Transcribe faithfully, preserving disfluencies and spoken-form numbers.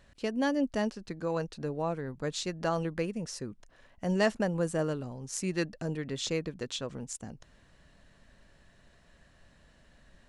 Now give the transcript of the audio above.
She had not intended to go into the water, but she had donned her bathing suit and left Mademoiselle alone, seated under the shade of the children's tent.